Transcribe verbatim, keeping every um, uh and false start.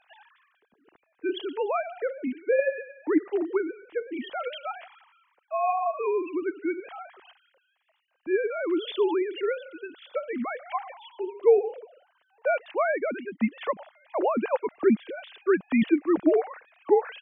This is the life kept me fed, grateful women kept me satisfied. Oh, those were the good times. Then I was solely interested in studying my pockets full of gold. That's why I got into deep trouble. I wanted to help a princess for a decent reward, of course.